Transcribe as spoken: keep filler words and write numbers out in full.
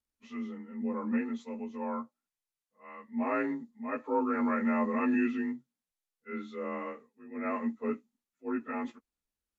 and, and what our maintenance levels are. Uh, mine, my program right now that I'm using is uh, we went out and put forty pounds per